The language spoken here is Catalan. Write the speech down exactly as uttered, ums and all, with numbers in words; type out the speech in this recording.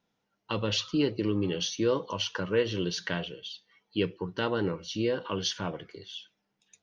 Abastia d'il·luminació els carrers i les cases, i aportava energia a les fàbriques.